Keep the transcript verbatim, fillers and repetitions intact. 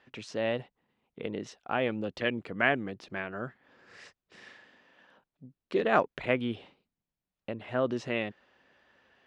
Hector said, in his I am the Ten Commandments manner. Get out, Peggy, and held his hand.